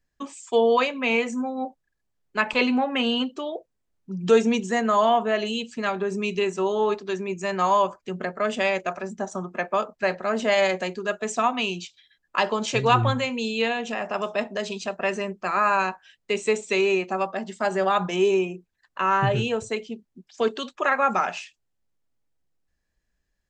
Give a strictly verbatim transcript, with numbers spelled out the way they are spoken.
foi mesmo naquele momento, dois mil e dezenove, ali, final de dois mil e dezoito, dois mil e dezenove, que tem o pré-projeto, a apresentação do pré- pré-projeto, aí tudo é pessoalmente. Aí quando chegou a Entendi. pandemia, já estava perto da gente apresentar T C C, estava perto de fazer o A B. Aí eu sei que foi tudo por água abaixo.